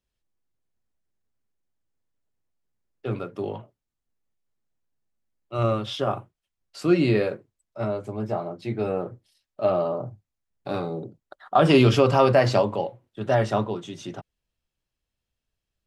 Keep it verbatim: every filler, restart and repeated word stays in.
挣得多。嗯，是啊，所以呃，怎么讲呢？这个呃嗯，而且有时候他会带小狗，就带着小狗去乞讨。